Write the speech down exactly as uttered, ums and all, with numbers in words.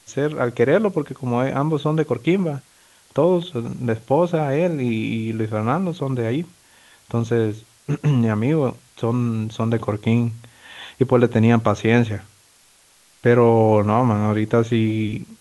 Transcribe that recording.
ser, al quererlo, porque como ambos son de Corquimba, todos, la esposa, él y, y Luis Fernando son de ahí. Entonces, mi amigo, son, son de Corquín. Y pues le tenían paciencia. Pero no, man, ahorita sí,